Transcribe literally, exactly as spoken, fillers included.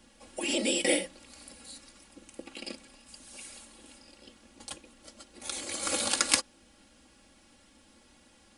We need it.